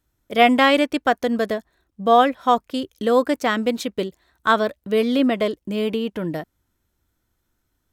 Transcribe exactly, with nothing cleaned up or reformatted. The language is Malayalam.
രണ്ടായിരത്തിപത്തൊൻപത് ബോൾ ഹോക്കി ലോക ചാമ്പ്യൻഷിപ്പിൽ അവർ വെള്ളി മെഡൽ നേടിയിട്ടുണ്ട്.